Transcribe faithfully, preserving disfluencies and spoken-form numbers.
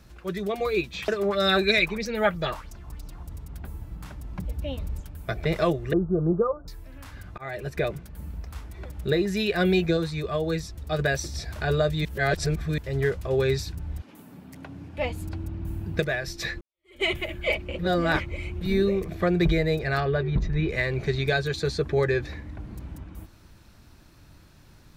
We'll do one more each. Uh, okay, give me something to rap about. My fans. My fan. Oh, Lazy Amigos? Uh-huh. All right, let's go. Lazy Amigos, you always are the best. I love you. You're some food, and you're always best. The best. I love you from the beginning, and I'll love you to the end because you guys are so supportive.